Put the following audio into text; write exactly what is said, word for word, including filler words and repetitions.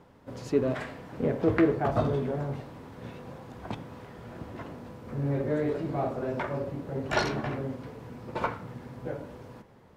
To see that? Yeah, feel free to pass them around. And we have various teapots that I just want to keep bringing. Yeah.